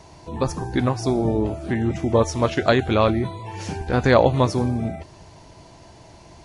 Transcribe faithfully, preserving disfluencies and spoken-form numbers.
Was guckt ihr noch so für YouTuber? Zum Beispiel iBlali. Der hatte ja auch mal so ein